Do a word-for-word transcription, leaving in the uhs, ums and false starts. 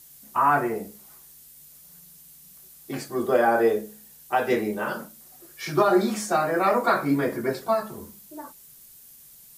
are x plus doi are Adelina și doar x are Raluca, că îi mai trebuie patru. Da.